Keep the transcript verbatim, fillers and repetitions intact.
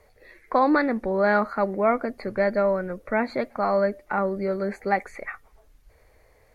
Coleman and Puleo have worked together on a project called Audiolexia.